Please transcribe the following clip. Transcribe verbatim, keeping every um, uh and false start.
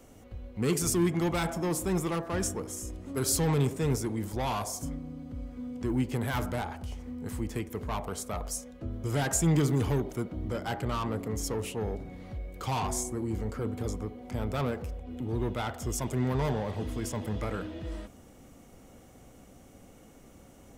Makes it so we can go back to those things that are priceless. There's so many things that we've lost that we can have back if we take the proper steps. The vaccine gives me hope that the economic and social costs that we've incurred because of the pandemic will go back to something more normal and hopefully something better.